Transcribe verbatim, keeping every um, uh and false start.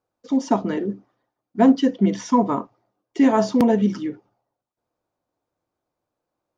Sarnel, vingt-quatre mille cent vingt Terrasson-Lavilledieu